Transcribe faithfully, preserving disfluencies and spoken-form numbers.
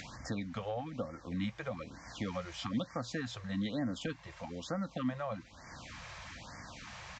Til Gravdal og Nipedal kjører du samme trasé som linje sytten fra Åsane terminal.